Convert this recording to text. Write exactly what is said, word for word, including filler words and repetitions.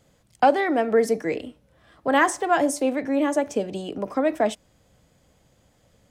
Other members agree. When asked about his favorite greenhouse activity, McCormick Freshman